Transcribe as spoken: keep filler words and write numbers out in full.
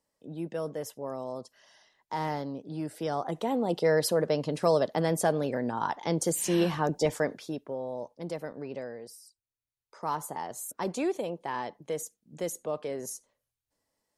you build this world and you feel, again, like you're sort of in control of it, and then suddenly you're not. And to see how different people and different readers process. I do think that this this book is